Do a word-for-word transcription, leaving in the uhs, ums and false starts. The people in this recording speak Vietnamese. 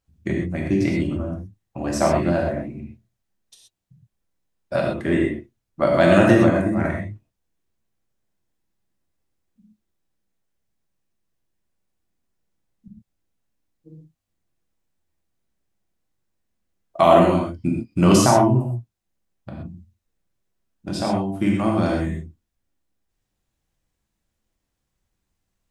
Thì mày cứ chạy nhiều hơn, không phải sau đó là ờ cái gì, bạn bạn nói tiếp, bạn nói tiếp này. Ờ đúng rồi. N- nửa sau đúng không? Ờ, nửa sau phim nói về